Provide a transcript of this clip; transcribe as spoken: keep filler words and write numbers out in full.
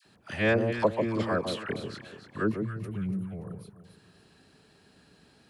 Hand plucking harp strings, virgin chords.